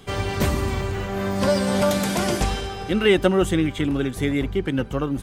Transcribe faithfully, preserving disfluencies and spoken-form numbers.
இன்றைய தமிழோசை நிகழ்ச்சியில் முதலில் செய்தி அறிக்கை, பின்னர் தொடரும்